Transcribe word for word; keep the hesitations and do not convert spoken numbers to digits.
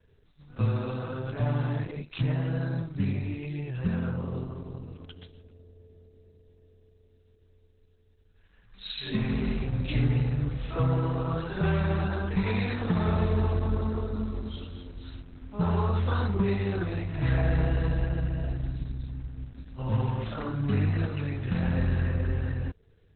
but I can be helped. Singing for the heroes of unwilling hands, of unwilling hands.